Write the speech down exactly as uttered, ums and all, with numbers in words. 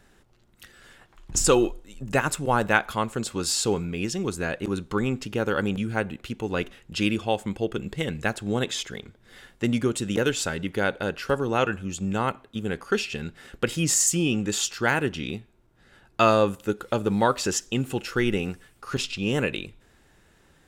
So that's why that conference was so amazing, was that it was bringing together, I mean, you had people like J D Hall from Pulpit and Pin. That's one extreme. Then you go to the other side. You've got uh, Trevor Loudon, who's not even a Christian, but he's seeing this strategy of the of the Marxists infiltrating Christianity.